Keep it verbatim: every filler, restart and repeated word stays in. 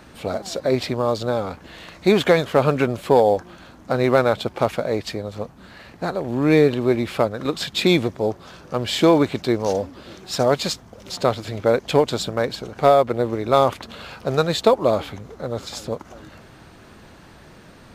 flats at eighty miles an hour. He was going for one hundred and four and he ran out of puff at eighty, and I thought, that looked really, really fun. It looks achievable. I'm sure we could do more. So I just started thinking about it, talked to some mates at the pub, and everybody laughed, and then they stopped laughing, and I just thought,